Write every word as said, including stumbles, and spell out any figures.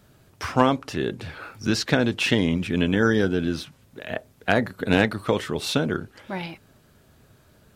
prompted this kind of change in an area that is ag- an agricultural center. Right.